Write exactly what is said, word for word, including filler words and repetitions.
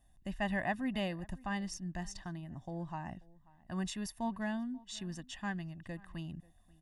They fed her every day with the finest and best honey in the whole hive, and when she was full grown, she was a charming and good queen.